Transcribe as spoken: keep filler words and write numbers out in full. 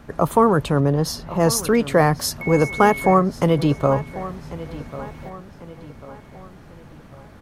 A former terminus has three tracks with a platform and a depot.